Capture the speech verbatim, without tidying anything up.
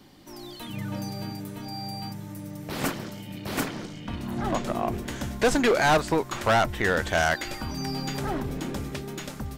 Fuck off. Doesn't do absolute crap to your attack.